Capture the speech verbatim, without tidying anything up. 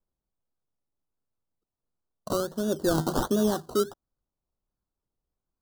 Evet evet ya, aslında yaptığı